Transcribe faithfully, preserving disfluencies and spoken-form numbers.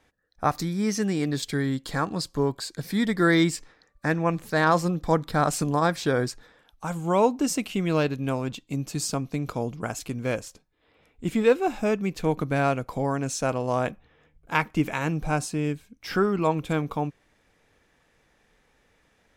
After years in the industry, countless books, a few degrees, and one thousand podcasts and live shows, I've rolled this accumulated knowledge into something called Rask Invest. If you've ever heard me talk about a core and a satellite, active and passive, true long-term comp,